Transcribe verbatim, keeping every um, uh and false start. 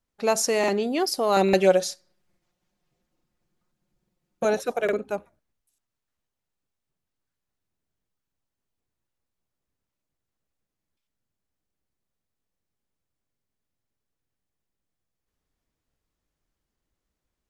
¿Clase a niños o a mayores? Por eso pregunto.